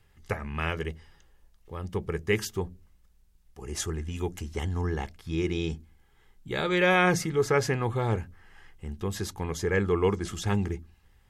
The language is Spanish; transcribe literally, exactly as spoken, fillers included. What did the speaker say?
¡Ta madre! ¡Cuánto pretexto! Por eso le digo que ya no la quiere. Ya verá si los hace enojar. Entonces conocerá el dolor de su sangre.